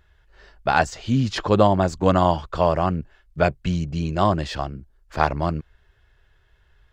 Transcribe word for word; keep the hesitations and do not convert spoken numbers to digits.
و از هیچ کدام از گناهکاران و بیدینانشان فرمان